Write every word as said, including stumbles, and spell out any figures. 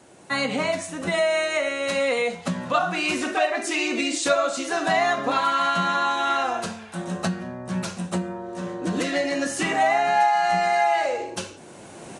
It hates the day. Buffy's her favorite T V show. She's a vampire living in the city.